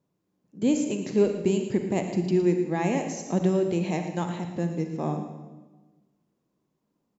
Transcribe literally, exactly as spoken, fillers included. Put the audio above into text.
These include being prepared to deal with riots, although they have not happened before.